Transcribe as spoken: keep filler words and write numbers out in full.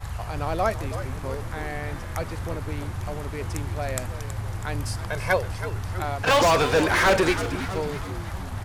And I like these people, and I just want to be, I want to be a team player, and and help, um, rather than how do these people